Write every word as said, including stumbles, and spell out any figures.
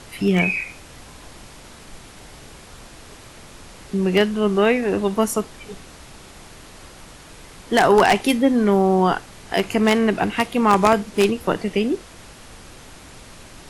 فيها بجد والله ببسط. لا واكيد انه كمان نبقى نحكي مع بعض تاني في وقت تاني.